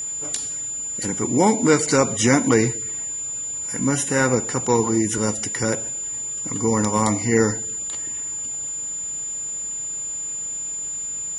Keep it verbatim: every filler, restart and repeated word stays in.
And if it won't lift up gently, I must have a couple of leads left to cut. I'm going along here.